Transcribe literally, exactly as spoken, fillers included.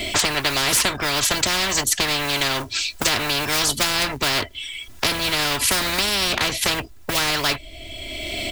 saying the demise of girls sometimes. It's giving, you know, that Mean Girls vibe. But, and, you know, for me, I think why I like